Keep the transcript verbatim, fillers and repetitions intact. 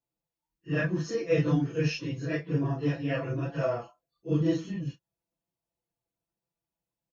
La poussée est donc rejetée directement derrière le moteur, au-dessus du